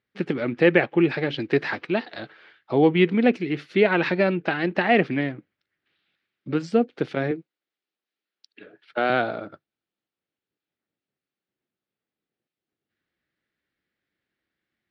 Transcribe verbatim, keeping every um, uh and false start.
أنت تبقى متابع كل حاجة عشان تضحك، لأ، هو بيرمي لك الإفيه على حاجة أنت أنت عارف إن هي بالضبط، فاهم؟ ف